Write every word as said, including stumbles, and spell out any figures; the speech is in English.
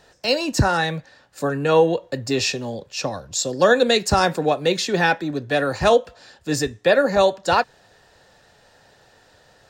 anytime for no additional charge. So learn to make time for what makes you happy with BetterHelp. Visit BetterHelp dot com.